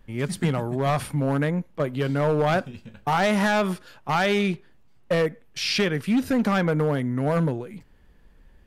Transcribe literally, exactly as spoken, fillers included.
It's been a rough morning, but you know what? Yeah. I have, I, uh, shit, if you think I'm annoying normally,